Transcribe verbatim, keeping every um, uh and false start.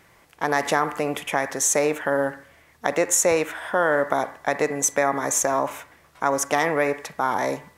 And I jumped in to try to save her. I did save her, but I didn't spare myself. I was gang raped by